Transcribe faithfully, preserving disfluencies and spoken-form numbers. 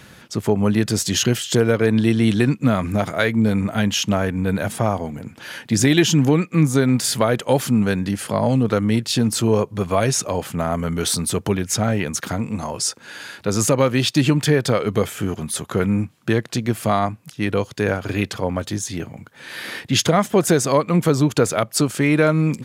So formuliert es die Schriftstellerin Lili Lindner nach eigenen einschneidenden Erfahrungen. Die seelischen Wunden sind weit offen, wenn die Frauen oder Mädchen zur Beweisaufnahme müssen, zur Polizei, ins Krankenhaus. Das ist aber wichtig, um Täter überführen zu können, birgt die Gefahr jedoch der Retraumatisierung. Die Strafprozessordnung versucht das abzufedern.